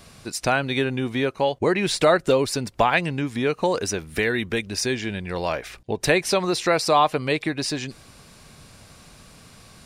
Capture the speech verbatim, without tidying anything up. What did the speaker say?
It's time to get a new vehicle. Where do you start, though, since buying a new vehicle is a very big decision in your life? Well, take some of the stress off and make your decision